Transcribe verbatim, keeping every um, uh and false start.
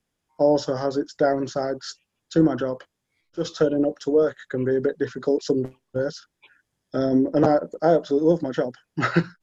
also has its downsides to my job. Just turning up to work can be a bit difficult some days. Um, and I, I absolutely love my job.